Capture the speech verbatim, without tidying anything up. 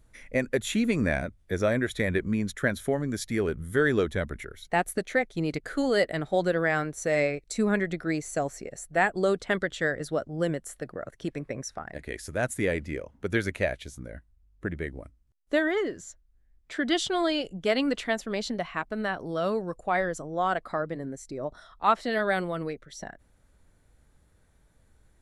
And achieving that, as I understand it, means transforming the steel at very low temperatures. That's the trick. You need to cool it and hold it around, say, two hundred degrees Celsius. That low temperature is what limits the growth, keeping things fine. Okay, so that's the ideal. But there's a catch, isn't there? Pretty big one. There is. Traditionally, getting the transformation to happen that low requires a lot of carbon in the steel, often around one weight percent.